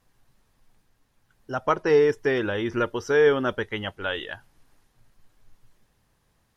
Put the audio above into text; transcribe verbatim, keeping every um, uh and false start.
La parte este de la isla posee una pequeña playa.